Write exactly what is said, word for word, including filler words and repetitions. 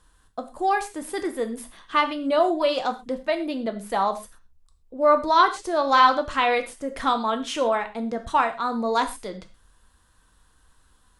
Of course, the citizens, having no way of defending themselves, were obliged to allow the pirates to come on shore and depart unmolested.